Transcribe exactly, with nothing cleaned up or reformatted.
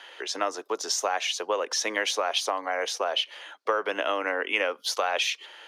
And I was like, what's a slash? She said, well, like singer slash songwriter slash bourbon owner, you know, slash